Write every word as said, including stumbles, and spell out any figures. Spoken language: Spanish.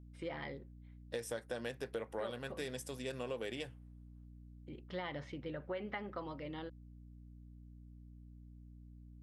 Social. Exactamente, pero probablemente en estos días no lo vería. Sí, claro, si te lo cuentan como que no